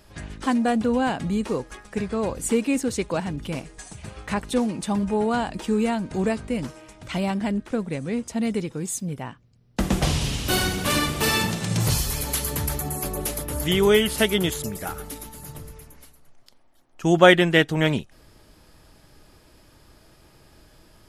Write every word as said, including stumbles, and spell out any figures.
한반도와 미국 그리고 세계 소식과 함께 각종 정보와 교양, 오락 등 다양한 프로그램을 전해드리고 있습니다. 브이오에이 세계뉴스입니다. 조 바이든 대통령이